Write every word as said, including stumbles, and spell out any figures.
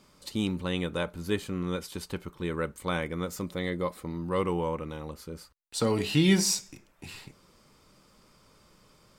team playing at that position, and that's just typically a red flag, and that's something I got from Roto World analysis. So he's... He,